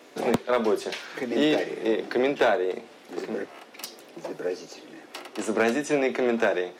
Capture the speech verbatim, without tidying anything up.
работе. Комментарии. И, и комментарии. Изобразительные. Изобразительные комментарии.